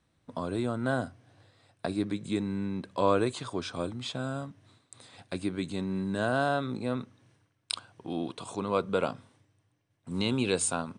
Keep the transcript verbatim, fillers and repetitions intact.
آره یا نه؟ اگه بگه آره که خوشحال میشم، اگه بگه نه میگم او تا خونه باید برم، نمیرسم